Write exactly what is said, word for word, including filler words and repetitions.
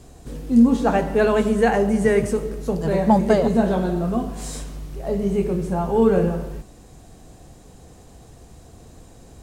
Une mouche l'arrête. Puis alors elle disait, elle disait avec son, son avec père, mon père, cousin germain de maman, elle disait comme ça, oh là là.